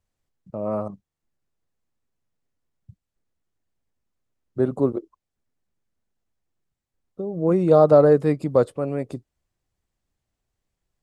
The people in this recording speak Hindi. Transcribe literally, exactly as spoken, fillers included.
हाँ बिल्कुल बिल्कुल। तो वही याद आ रहे थे कि बचपन में कि